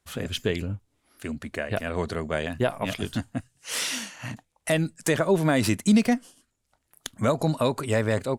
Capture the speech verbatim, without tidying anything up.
Of even spelen. Filmpje kijken, ja. Ja, dat hoort er ook bij, hè? Ja, absoluut. Ja. En tegenover mij zit Ineke. Welkom ook. Jij werkt ook